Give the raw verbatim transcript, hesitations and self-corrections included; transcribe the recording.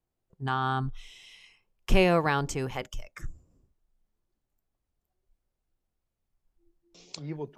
Nom. K O round two, head kick. Evil